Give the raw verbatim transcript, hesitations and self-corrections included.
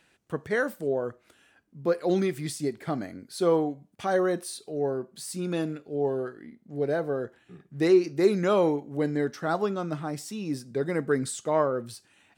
prepare for, but only if you see it coming. So pirates or seamen or whatever, they they know when they're traveling on the high seas, they're going to bring scarves